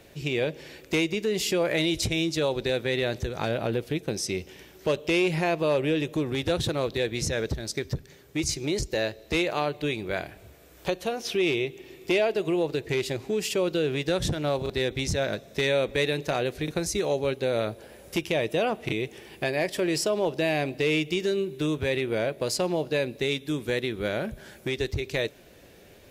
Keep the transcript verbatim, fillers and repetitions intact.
Here, they didn't show any change of their variant allele frequency, but they have a really good reduction of their B C R A transcript, which means that they are doing well. Pattern three, they are the group of the patient who show the reduction of their B C R A, their variant allele frequency over the T K I therapy, and actually some of them, they didn't do very well, but some of them, they do very well with the T K I.